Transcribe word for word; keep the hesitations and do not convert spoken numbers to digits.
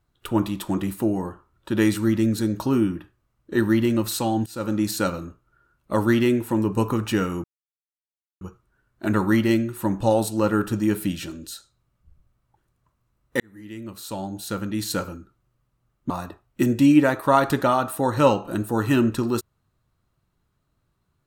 twenty twenty-four. Today's readings include a reading of Psalm seventy-seven, a reading from the book of Job, and a reading from Paul's letter to the Ephesians. A reading of Psalm seventy-seven. God, indeed I cry to God for help and for him to listen.